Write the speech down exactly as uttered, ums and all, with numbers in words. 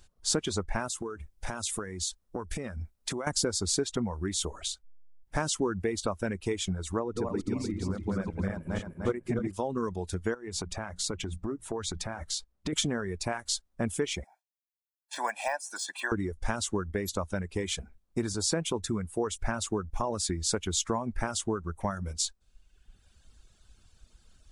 such as a password, passphrase, or PIN, to access a system or resource. Password-based authentication is relatively easy to implement and manage, but it can be vulnerable to various attacks such as brute force attacks, dictionary attacks, and phishing. To enhance the security of password-based authentication, it is essential to enforce password policies such as strong password requirements,